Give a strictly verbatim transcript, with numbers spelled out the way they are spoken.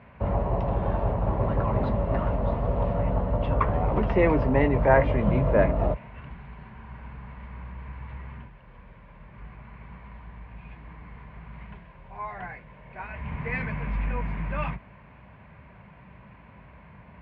I would say it was a manufacturing defect.